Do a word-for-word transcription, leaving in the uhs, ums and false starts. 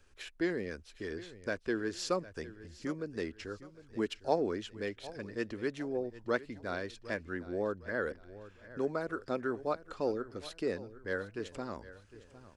Experience is that there is something in human nature which always makes an individual recognize and reward merit, no matter under what color of skin merit is found.